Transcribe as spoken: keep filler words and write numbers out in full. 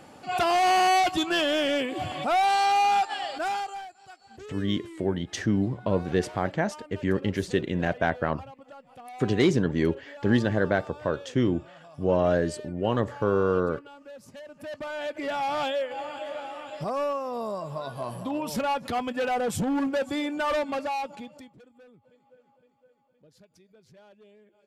three forty-two of this podcast, if you're interested in that background. For today's interview, the reason I had her back for part two was one of her